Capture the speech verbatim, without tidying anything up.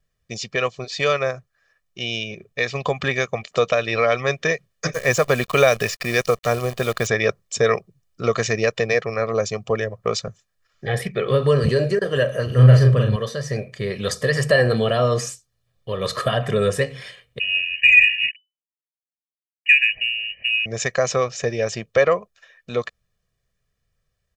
principio no funciona y es un complica con- total y realmente esa película describe totalmente lo que sería ser, lo que sería tener una relación poliamorosa. Ah, sí, pero eh, bueno, yo entiendo que la, la relación polimorosa es en que los tres están enamorados, o los cuatro, no sé. En ese caso sería así, pero lo que